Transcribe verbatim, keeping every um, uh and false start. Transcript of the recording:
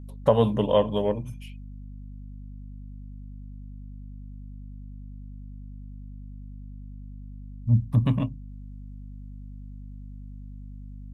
مرتبط بالأرض برضه.